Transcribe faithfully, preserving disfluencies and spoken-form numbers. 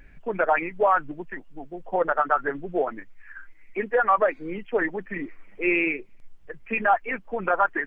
funda kangikwazi ukuthi kukhona kangaze ngikubone into engaba ngitsho ukuthi eh thina isikhunda kade